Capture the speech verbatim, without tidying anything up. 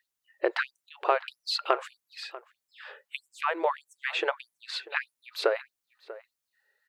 and Tiny Podcasts on Facebook. You can find more information about us at our website,